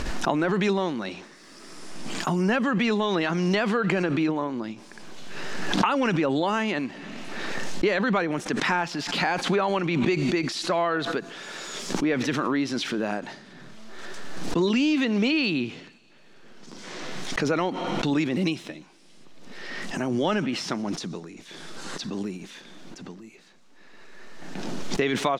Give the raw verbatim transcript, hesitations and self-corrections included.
I'll never be lonely. I'll never be lonely. I'm never going to be lonely. I want to be a lion. Yeah, everybody wants to pass as cats. We all want to be big, big stars, but we have different reasons for that. Believe in me, because I don't believe in anything. And I want to be someone to believe, to believe, to believe. David Foster